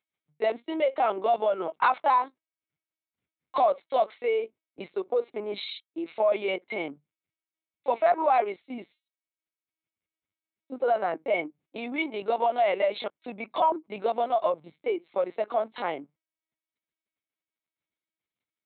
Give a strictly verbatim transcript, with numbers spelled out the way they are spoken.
dem still make am governor after court talk say e suppose finish a four-year term. For February sixth, two thousand ten, e win the governor election to become the governor of the state for the second time.